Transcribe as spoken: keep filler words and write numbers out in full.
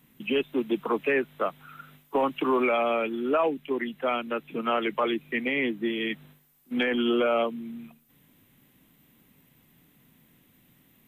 gesto di protesta contro la, l'autorità nazionale palestinese nel... Um,